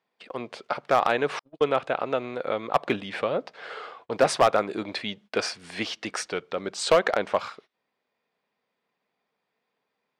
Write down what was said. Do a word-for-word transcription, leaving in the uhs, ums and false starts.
und habe da eine Fuhre nach der anderen ähm, abgeliefert. Und das war dann irgendwie das Wichtigste, damit das Zeug einfach